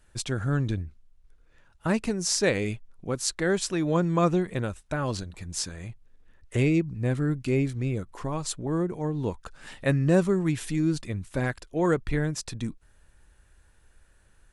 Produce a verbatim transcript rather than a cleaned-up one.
Mister Herndon, I can say what scarcely one mother in a thousand can say. Abe never gave me a cross word or look, and never refused in fact or appearance to do